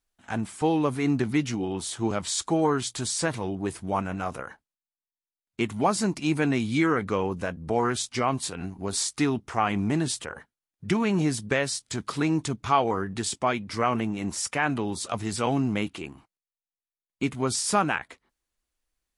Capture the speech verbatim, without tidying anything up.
and full of individuals who have scores to settle with one another. It wasn't even a year ago that Boris Johnson was still Prime Minister, doing his best to cling to power despite drowning in scandals of his own making. It was Sunak,